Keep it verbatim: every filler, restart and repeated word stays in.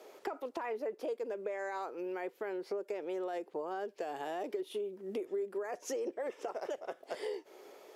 A couple times I've taken the bear out and my friends look at me like, what the heck? Is she regressing or something?